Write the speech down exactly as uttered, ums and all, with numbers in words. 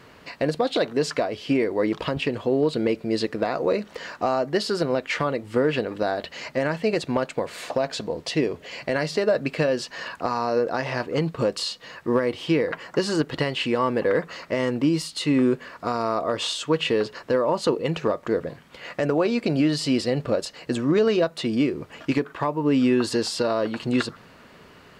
And it's much like this guy here, where you punch in holes and make music that way. Uh, this is an electronic version of that, and I think it's much more flexible too. And I say that because uh, I have inputs right here. This is a potentiometer, and these two uh, are switches that are also interrupt driven. And the way you can use these inputs is really up to you. You could probably use this, uh, you can use a